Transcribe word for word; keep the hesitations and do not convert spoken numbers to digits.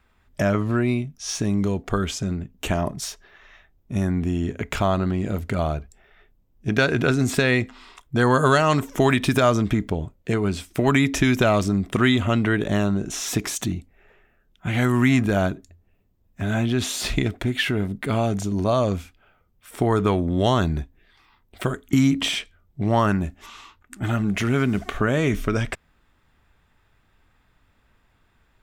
Every single person counts in the economy of God. It, do, it doesn't say there were around forty-two thousand people. It was forty-two thousand three hundred sixty. Like I read that and I just see a picture of God's love for the one, for each one. And I'm driven to pray for that